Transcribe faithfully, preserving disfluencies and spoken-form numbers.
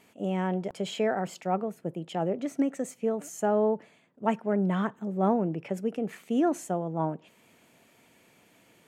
and to share our struggles with each other. It just makes us feel so like we're not alone, because we can feel so alone.